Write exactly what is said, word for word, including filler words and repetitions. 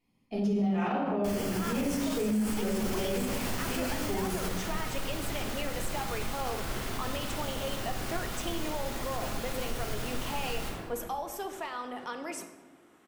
And general, both in years since the tragic incident here in Discovery Cove. On May twenty-eighth, a thirteen-year-old girl visiting from the U K was also found unresponsive.